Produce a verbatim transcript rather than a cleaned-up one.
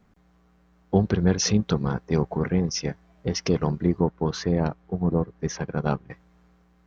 Un primer síntoma de ocurrencia es que el ombligo posea un olor desagradable.